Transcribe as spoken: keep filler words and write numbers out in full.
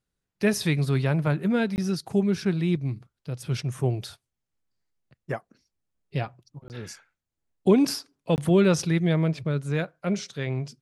deswegen so, Jan, weil immer dieses komische Leben dazwischen funkt. Ja. Ja. So ist es. Und obwohl das Leben ja manchmal sehr anstrengend